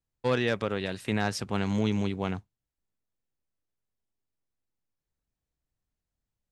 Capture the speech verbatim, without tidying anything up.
Oye, pero ya al final se pone muy, muy bueno.